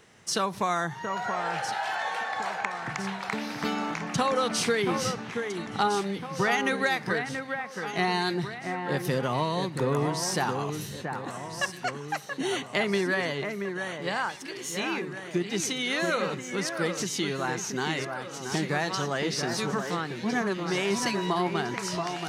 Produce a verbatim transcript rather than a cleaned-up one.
So far. So far. So far. Total treat. Total treat. Um, brand new record. Brand new record. And, and if it all if goes it all south. Goes south. Amy Ray. Amy Ray. Yeah, it's good to see yeah. you. Good to see you. It was great to see you last night. Congratulations. Super fun. What an amazing moment.